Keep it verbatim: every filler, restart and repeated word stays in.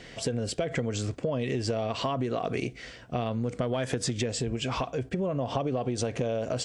end of the spectrum, which is the point, is uh, Hobby Lobby, um, which my wife had suggested. Which, if people don't know, Hobby Lobby is like a, a